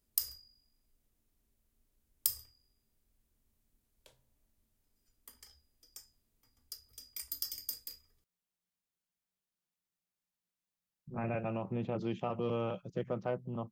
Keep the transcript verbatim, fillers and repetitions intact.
Nein, leider noch nicht. Also ich habe Attack on Titan noch